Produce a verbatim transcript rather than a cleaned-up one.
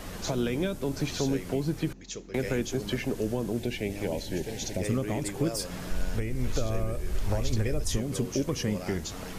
verlängert und sich somit positiv ein Verhältnis zwischen Ober- und Unterschenkel auswirkt. Also nur ganz kurz, wenn, der, wenn in Relation zum Oberschenkel